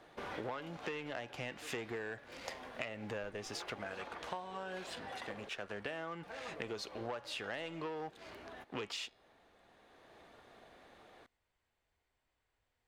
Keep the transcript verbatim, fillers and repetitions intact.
One thing I can't figure, and uh, there's this dramatic pause, and they're staring each other down, and it goes, what's your angle? Which